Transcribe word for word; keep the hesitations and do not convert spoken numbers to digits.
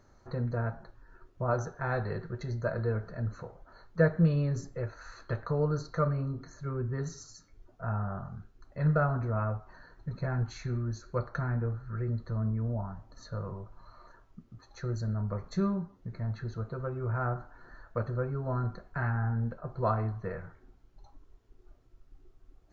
item that was added, which is the alert info. That means if the call is coming through this um, inbound route, you can choose what kind of ringtone you want. So choose a number two, you can choose whatever you have, whatever you want, and apply it there.